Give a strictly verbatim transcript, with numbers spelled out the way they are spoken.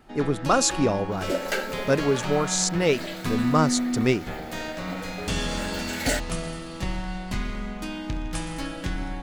It was musky, all right, but it was more snake than musk to me.